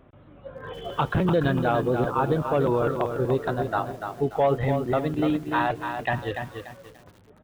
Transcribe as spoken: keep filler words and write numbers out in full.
Akhandananda was an ardent follower of Vivekananda, who called him lovingly as Ganges.